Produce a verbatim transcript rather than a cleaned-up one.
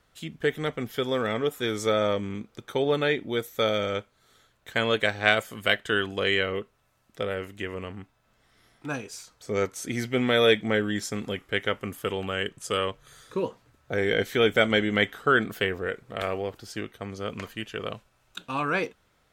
keep picking up and fiddling around with is um, the Colonite with uh, kind of like a half vector layout that I've given him. Nice. So that's he's been my like my recent like pick up and fiddle knight. So cool. I, I feel like that might be my current favorite. Uh, we'll have to see what comes out in the future though. All right.